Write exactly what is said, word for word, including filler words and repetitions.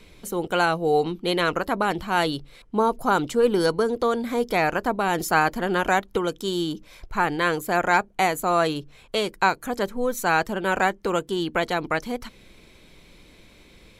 กระทรวงกลาโหมในนามรัฐบาลไทยมอบความช่วยเหลือเบื้องต้นให้แก่รัฐบาลสาธารณรัฐตุรกีผ่านนางซารับแอซอยเอกอัครราชทูตสาธารณรัฐตุรกีประจำประเทศ